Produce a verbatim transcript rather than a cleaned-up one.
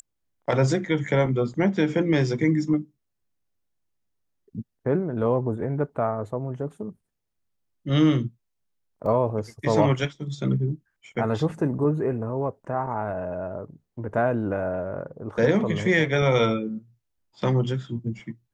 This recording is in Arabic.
على ذكر الكلام ده، سمعت فيلم ذا كينجزمان؟ فيلم اللي هو جزئين ده بتاع صامويل جاكسون. امم اه بس في طبعا. سامويل جاكسون استنى كده، مش فاكر انا اسمه. شفت الجزء اللي هو بتاع بتاع ال- تقريبا الخطة ما كانش اللي فيه يا هي. جدع سامويل جاكسون، ما كانش فيه.